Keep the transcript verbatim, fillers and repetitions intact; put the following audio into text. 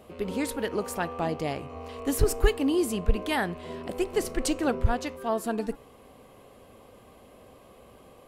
But here's what it looks like by day. This was quick and easy, but again, I think this particular project falls under the